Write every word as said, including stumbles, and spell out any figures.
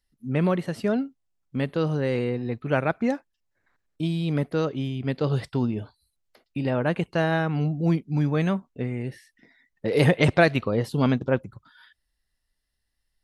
memorización, métodos de lectura rápida y, método, y métodos de estudio. Y la verdad que está muy, muy bueno, es, es, es práctico, es sumamente práctico.